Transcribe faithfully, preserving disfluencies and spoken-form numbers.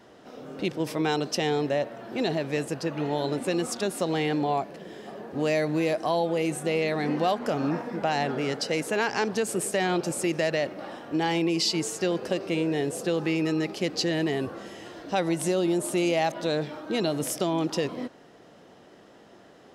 People from out of town that, you know, have visited New Orleans, and it's just a landmark where we're always there and welcomed by Leah Chase. And I, I'm just astounded to see that at ninety, she's still cooking and still being in the kitchen, and her resiliency after, you know, the storm to